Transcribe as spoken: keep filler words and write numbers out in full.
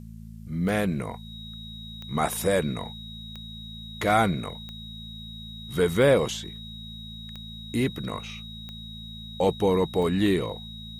μένω, μαθαίνω, κάνω, βεβαίωση, ύπνος, οποροπολείο,